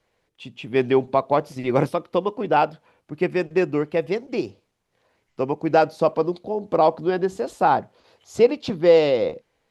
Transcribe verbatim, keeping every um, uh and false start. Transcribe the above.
te, te vender um pacotezinho. Agora só que toma cuidado, porque vendedor quer vender. Toma cuidado só para não comprar o que não é necessário. Se ele tiver